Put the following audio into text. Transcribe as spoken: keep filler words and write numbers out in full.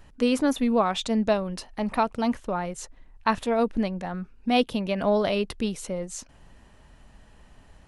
These must be washed and boned and cut lengthwise after opening them, making in all eight pieces.